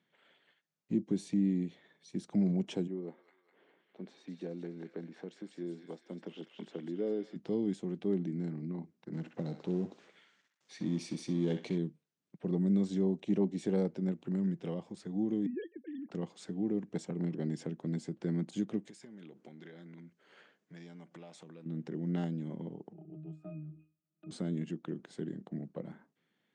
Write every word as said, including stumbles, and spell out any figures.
Y pues sí, sí es como mucha ayuda. Entonces sí, ya el independizarse sí es bastantes responsabilidades y todo, y sobre todo el dinero, ¿no? Tener para todo. Sí, sí, sí, hay que, por lo menos yo quiero, quisiera tener primero mi trabajo seguro y ya que tenga mi trabajo seguro, empezarme a organizar con ese tema. Entonces yo creo que ese me lo pondría en un mediano plazo, hablando entre un año o, o dos años. Dos años yo creo que serían como para